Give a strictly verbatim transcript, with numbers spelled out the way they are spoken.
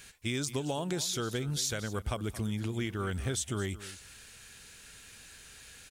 He is the longest-serving Senate Republican leader in history.